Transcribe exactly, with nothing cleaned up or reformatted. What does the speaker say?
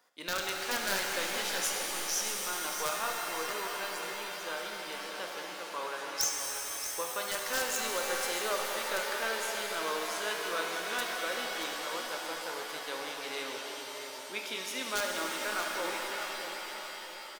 Inaonekana itanyesha siku nzima, na kwa hapo leo kazi nyingi za nje zitafanyika kwa urahisi. Wafanyakazi watachelewa kufika kazi na wauzaji wa vinywaji baridi hawatapata wateja wengi leo. Wiki nzima inaonekana kuwa wiki